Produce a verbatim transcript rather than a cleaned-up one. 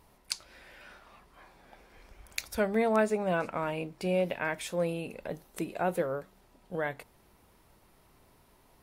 So I'm realizing that I did actually uh, the other rec